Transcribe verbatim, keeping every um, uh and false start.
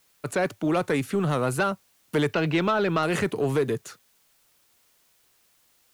לבצע את פעולת האפיון הרזה ולתרגמה למערכת עובדת.